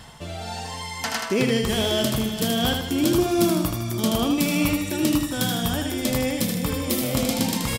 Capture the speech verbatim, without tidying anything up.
तेरे जाति जाति